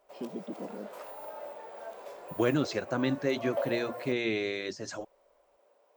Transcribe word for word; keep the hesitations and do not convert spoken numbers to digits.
desde tu carrera? Bueno, ciertamente yo creo que es esa